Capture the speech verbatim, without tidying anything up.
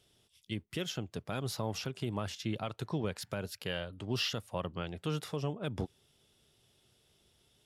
I pierwszym typem są wszelkiej maści artykuły eksperckie, dłuższe formy. Niektórzy tworzą e-book.